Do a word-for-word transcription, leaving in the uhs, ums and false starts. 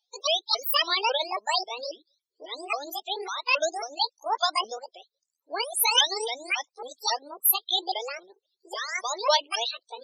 ಕೆಲಸ ಮಾಡೋರೆಲ್ಲ ಬೈರಾಣಿ ನನ್ನ ಒಂದಕ್ಕೆ ಮಾತಾಡೋದು ಒಂದೇ ಕೋಪ ಬಂದೋಗುತ್ತೆ ಒಂದ್ಸಲ ನನ್ನ ವಿಚಾರ ಮುಗ್ಸಕ್ಕೆ ಬಿಡಲ್ಲ ಯಾವ